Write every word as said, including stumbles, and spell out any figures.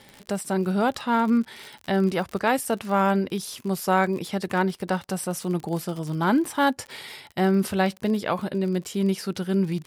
das dann gehört haben, ähm, die auch begeistert waren. Ich muss sagen, ich hätte gar nicht gedacht, dass das so eine große Resonanz hat. Ähm, vielleicht bin ich auch in dem Metier nicht so drin wie